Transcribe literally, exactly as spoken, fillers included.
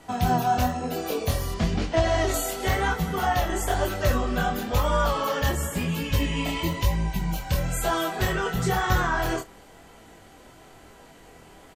Es de la fuerza de un amor así, sabe luchar.